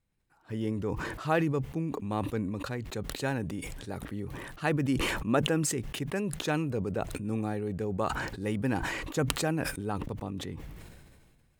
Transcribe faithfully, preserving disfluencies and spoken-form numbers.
ꯍꯌꯦꯡꯗꯣ ꯍꯥꯏꯔꯤꯕ ꯄꯨꯡ ꯃꯥꯄꯟ ꯃꯈꯥꯏ ꯆꯞ ꯆꯥꯅꯗꯤ ꯂꯥꯛꯄꯤꯌꯨ ꯍꯥꯏꯕꯗꯤ ꯃꯇꯝꯁꯦ ꯈꯤꯇꯪ ꯆꯥꯟꯅꯗꯕꯗ ꯅꯨꯡꯉꯥꯏꯔꯣꯏꯗꯧꯕ ꯂꯩꯕꯅ ꯆꯞ ꯆꯥꯅ ꯂꯥꯛꯄ ꯄꯥꯝꯖꯩ꯫